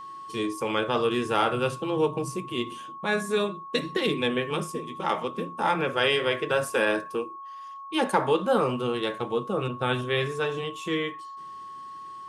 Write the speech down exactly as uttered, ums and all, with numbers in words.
que são mais valorizadas, acho que eu não vou conseguir. Mas eu tentei, né? Mesmo assim, digo, ah, vou tentar, né? Vai, vai que dá certo. E acabou dando, e acabou dando. Então, às vezes, a gente